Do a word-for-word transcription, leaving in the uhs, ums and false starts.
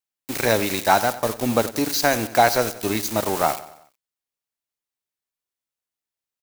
rehabilitada per convertir-se en casa de turisme rural.